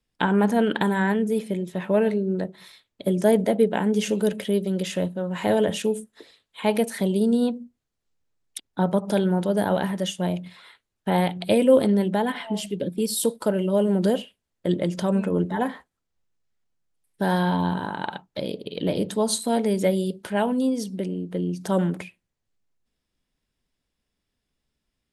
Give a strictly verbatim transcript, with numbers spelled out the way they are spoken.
عامة انا عندي في ال- في حوار ال- الدايت ده بيبقى عندي شوجر كريفنج شوية، فبحاول اشوف حاجة تخليني ابطل الموضوع ده او اهدى شوية. فقالوا ان البلح مش بيبقى فيه السكر اللي هو المضر، ال- التمر مم. والبلح. فلقيت وصفة لزي براونيز بال... بالتمر.